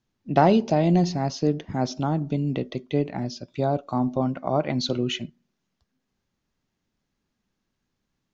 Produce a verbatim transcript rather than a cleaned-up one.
Dithionous acid has not been detected as a pure compound or in solution.